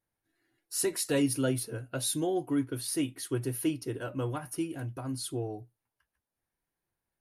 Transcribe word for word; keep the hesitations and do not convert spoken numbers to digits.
Six days later, a small group of Sikhs were defeated at Mewati and Banswal.